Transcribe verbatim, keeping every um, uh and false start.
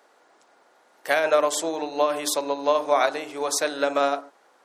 كان رسول الله صلى الله عليه وسلم